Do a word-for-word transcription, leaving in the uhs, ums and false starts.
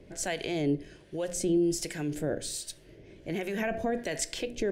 Outside in, what seems to come first? And have you had a part that's kicked your